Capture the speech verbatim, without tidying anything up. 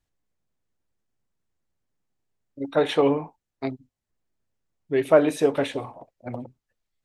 O cachorro. Veio falecer o cachorro.